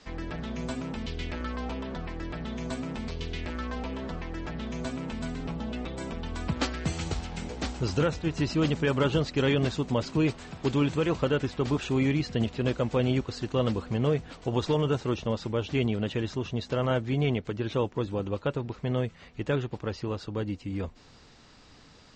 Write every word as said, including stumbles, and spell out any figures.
Здравствуйте. Сегодня Преображенский районный суд Москвы удовлетворил ходатайство бывшего юриста нефтяной компании «Юкос» Светланы Бахминой об условно-досрочном освобождении. В начале слушаний сторона обвинения поддержала просьбу адвокатов Бахминой и также попросила освободить ее.